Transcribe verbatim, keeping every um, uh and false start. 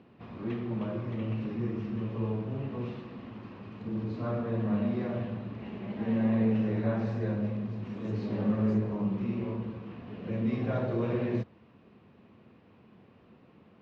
Luego María, enseguida todos juntos, tu Salve María, llena eres de gracia, el Señor es contigo, bendita tú eres